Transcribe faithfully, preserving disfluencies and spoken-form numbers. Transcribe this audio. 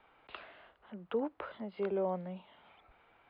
дуб зеленый